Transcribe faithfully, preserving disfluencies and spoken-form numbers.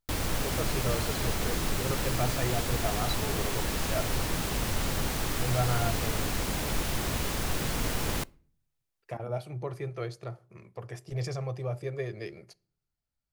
Eso sí, no, eso siempre. Yo creo que pasa ahí a Tabasco o lo que sea. No van a hacer. Claro, das un por ciento extra. Porque tienes esa motivación de, de